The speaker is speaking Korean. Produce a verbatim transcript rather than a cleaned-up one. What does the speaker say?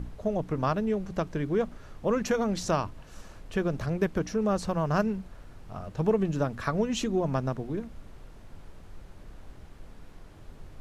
콩 어플 많은 이용 부탁드리고요. 오늘 최강시사 최근 당대표 출마 선언한 더불어민주당 강훈식 의원 만나보고요.